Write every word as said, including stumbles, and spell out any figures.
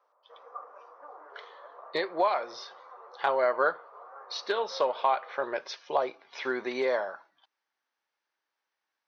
It was, however, still so hot from its flight through the air.